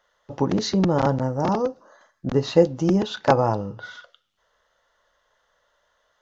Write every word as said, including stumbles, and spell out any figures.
La Puríssima a Nadal, de set dies cabals.